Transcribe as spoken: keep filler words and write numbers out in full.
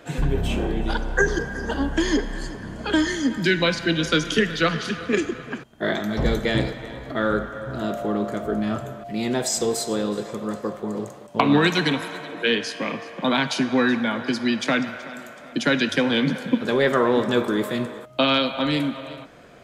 Maturity. Dude, my screen just says kick Josh. Alright, I'm gonna go get our uh, portal covered now. I need enough soul soil to cover up our portal. Hold I'm on. worried they're gonna f the base, bro. I'm actually worried now because we tried we tried to kill him. But then we have a rule of no griefing. Uh, I mean,